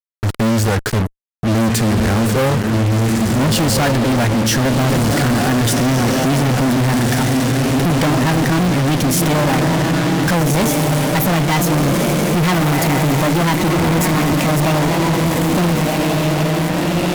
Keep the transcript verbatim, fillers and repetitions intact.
things that could lead to your downfall. Once you decide to be like mature about it, you kind of understand like these are the things we have in common, we don't have in common, and we can still like coexist. I feel like that's when you have a long-term thing, but you have to be with someone because they